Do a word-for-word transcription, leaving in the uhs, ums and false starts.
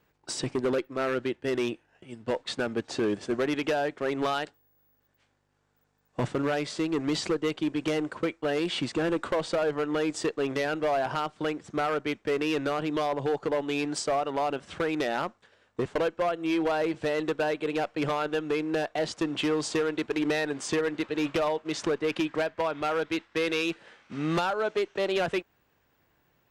Second to Lake Murrabit Penny in box number two. So ready to go, green light. Off and racing, and Miss Ledecky began quickly. She's going to cross over and lead, settling down by a half length. Murrabit Penny and ninety Mile the Hawk along the inside, a line of three now. They're followed by New Wave, Vanderbay getting up behind them. Then uh, Aston Jill, Serendipity Man and Serendipity Gold. Miss Ledecky grabbed by Murrabit Penny. Murrabit Penny, I think.